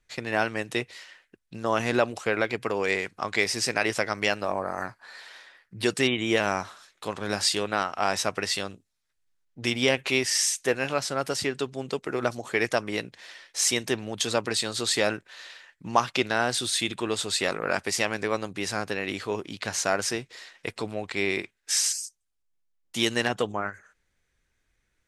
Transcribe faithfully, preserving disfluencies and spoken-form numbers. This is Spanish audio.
generalmente no es la mujer la que provee, aunque ese escenario está cambiando ahora, ¿verdad? Yo te diría con relación a, a esa presión, diría que es, tenés razón hasta cierto punto, pero las mujeres también sienten mucho esa presión social, más que nada de su círculo social, ¿verdad? Especialmente cuando empiezan a tener hijos y casarse, es como que s- tienden a tomar.